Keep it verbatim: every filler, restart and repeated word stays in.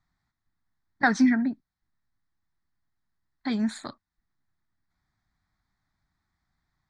他有精神病，他已经死了。